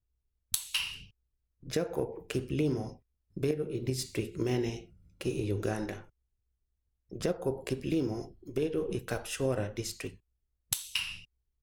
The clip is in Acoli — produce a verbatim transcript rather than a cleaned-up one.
Jacob Kiplimo bedo i distrikt mene ki i Uganda? Jacob Kiplimo bedo i Kapchorwa distrikt.